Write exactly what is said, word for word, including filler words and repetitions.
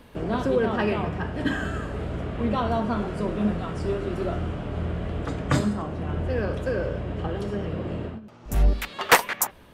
是为了拍给你看。我一到到上的时候，我就很想吃，尤其这个中草虾，这个这个好像是很有名。